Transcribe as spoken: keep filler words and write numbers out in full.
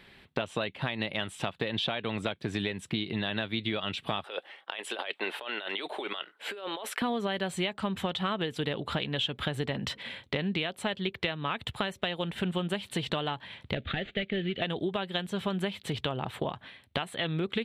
Das sei keine ernsthafte Entscheidung, sagte Selenskyj in einer Videoansprache. Einzelheiten von Nanju Kuhlmann. Für Moskau sei das sehr komfortabel, so der ukrainische Präsident. Denn derzeit liegt der Marktpreis bei rund fünfundsechzig Dollar. Der Preisdeckel sieht eine Obergrenze von sechzig Dollar vor. Das ermöglicht